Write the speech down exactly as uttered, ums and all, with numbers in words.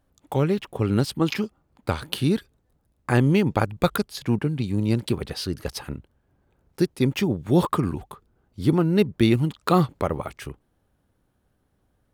College کھلنس منز چھ تاخیر امہ بدبخت سٹوڈنٹس یونین کہ وجہ سۭتۍ گژھان تہٕ تم چھ ووکھٕ لوکھ یمن نہٕ بیین ہُند کانٛہہ پروا چھ۔